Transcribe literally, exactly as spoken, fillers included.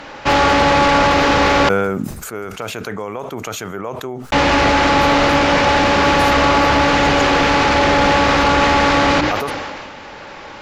w, w czasie tego lotu, w czasie wylotu.